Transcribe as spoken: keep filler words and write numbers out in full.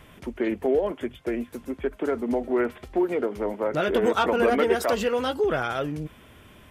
tutaj połączyć te instytucje, które by mogły wspólnie rozwiązać. No ale to był apel Rady Miasta Zielona Góra.